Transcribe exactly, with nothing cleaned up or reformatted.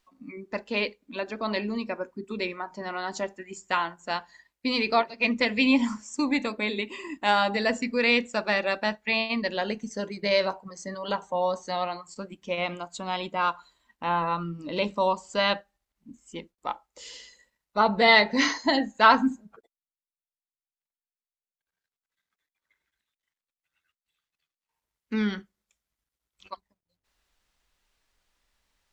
mh, perché la Gioconda è l'unica per cui tu devi mantenere una certa distanza. Quindi ricordo che intervenirono subito quelli eh, della sicurezza per, per prenderla. Lei che sorrideva come se nulla fosse, ora non so di che nazionalità ehm, lei fosse. Sì, va- vabbè, sa- Mm.